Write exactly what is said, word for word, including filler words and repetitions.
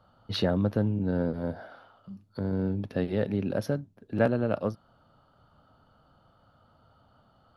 ماشي عامة. آه، آه، بتهيألي الأسد. لا لا لا لا، قصدي